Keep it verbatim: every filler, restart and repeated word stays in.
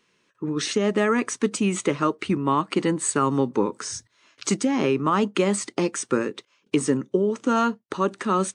who will share their expertise to help you market and sell more books. Today, my guest expert is an author, podcast